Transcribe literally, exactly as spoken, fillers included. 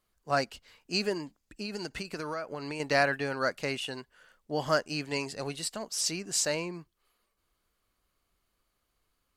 Like even even the peak of the rut when me and Dad are doing rutcation, we'll hunt evenings and we just don't see the same